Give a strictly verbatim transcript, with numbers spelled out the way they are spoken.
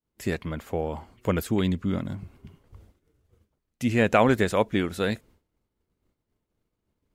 til at man får, får natur ind i byerne. De her dagligdags oplevelser, ikke?